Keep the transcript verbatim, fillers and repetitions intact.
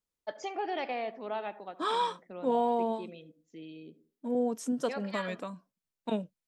아 친구들에게 돌아갈 것 같은 그런 와. 느낌이 있지. 어 진짜 이거 그냥 정감이다. 어.